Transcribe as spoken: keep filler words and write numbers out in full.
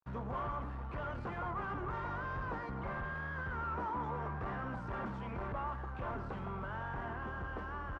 The world, 'cause you're a my girl. I'm searching for, 'cause you're mine.